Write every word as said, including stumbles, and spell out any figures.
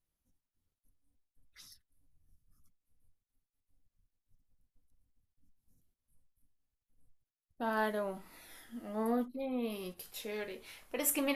Claro. Oye, qué chévere. Pero es que mira